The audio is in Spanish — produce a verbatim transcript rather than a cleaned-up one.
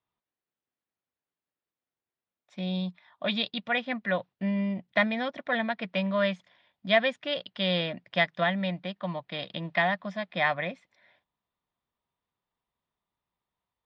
Sí. Oye, y por ejemplo, mm, también otro problema que tengo es, ya ves que que que actualmente como que en cada cosa que abres